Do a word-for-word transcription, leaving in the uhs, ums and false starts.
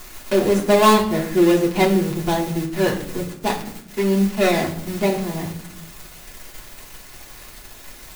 It was the latter who was attending to Bundy's hurt with set green hair and gentleness.